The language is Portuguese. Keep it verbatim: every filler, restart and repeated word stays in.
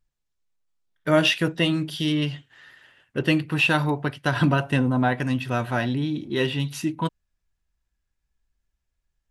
Eu acho que eu tenho que eu tenho que puxar a roupa que tá batendo na máquina de lavar ali e a gente se